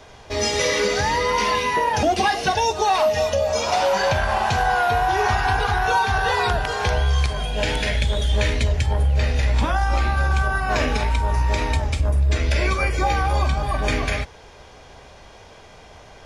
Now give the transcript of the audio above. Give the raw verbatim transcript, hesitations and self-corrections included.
我拍什么过？